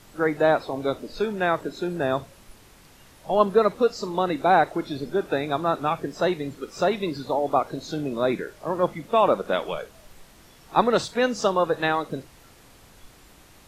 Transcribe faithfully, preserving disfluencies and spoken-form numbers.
grade that, so I'm going to consume now, consume now. Oh, I'm going to put some money back, which is a good thing. I'm not knocking savings, but savings is all about consuming later. I don't know if you've thought of it that way. I'm going to spend some of it now and consume.